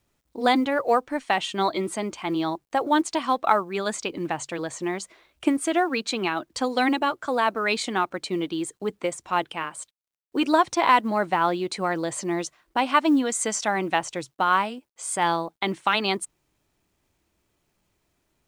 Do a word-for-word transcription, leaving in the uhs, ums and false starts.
Lender or professional in Centennial that wants to help our real estate investor listeners, consider reaching out to learn about collaboration opportunities with this podcast. We'd love to add more value to our listeners by having you assist our investors buy, sell, and finance